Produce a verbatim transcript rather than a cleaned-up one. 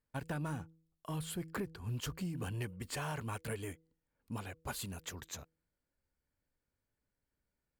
वार्तामा अस्वीकृत हुन्छु कि भन्ने विचार मात्रैले मलाई पसिना छुट्छ।